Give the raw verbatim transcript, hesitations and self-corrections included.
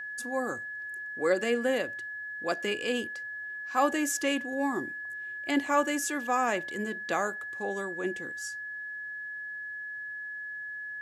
were, where they lived, what they ate, how they stayed warm, and how they survived in the dark polar winters.